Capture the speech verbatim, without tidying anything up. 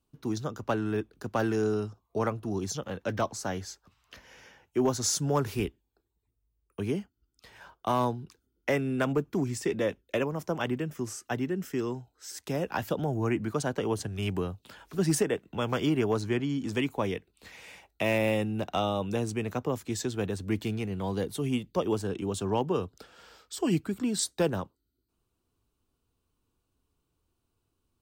tu is not kepala kepala orang tua. It's not an adult size. It was a small head. Okay. Um, and number two, he said that at one of time I didn't feel I didn't feel scared. I felt more worried because I thought it was a neighbor. Because he said that my, my area was very is very quiet. And um, there's been a couple of cases where there's breaking in and all that. So he thought it was a it was a robber. So he quickly stand up.